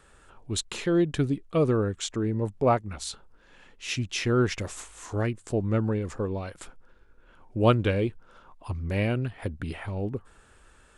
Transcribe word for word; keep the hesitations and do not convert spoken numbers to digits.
was carried to the other extreme of blackness. She cherished a frightful memory of her life. One day, a man had beheld